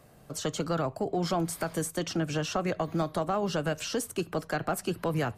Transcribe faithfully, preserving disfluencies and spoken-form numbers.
dwa tysiące trzeciego roku Urząd Statystyczny w Rzeszowie odnotował, że we wszystkich podkarpackich powiatach